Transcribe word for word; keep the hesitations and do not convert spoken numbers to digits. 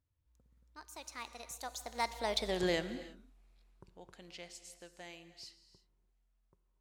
Not so tight that it stops the blood flow to the limb or congests the veins.